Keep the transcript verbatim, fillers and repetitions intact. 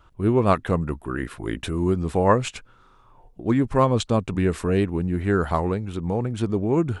We will not come to grief, we two, in the forest. Will you promise not to be afraid when you hear howlings and moanings in the wood?"